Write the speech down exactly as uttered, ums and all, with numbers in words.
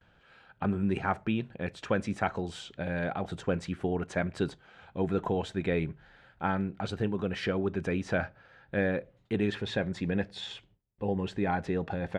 and then they have been. It's twenty tackles uh, out of twenty-four attempted over the course of the game. And as I think we're going to show with the data, uh, it is for seventy minutes, almost the ideal perfect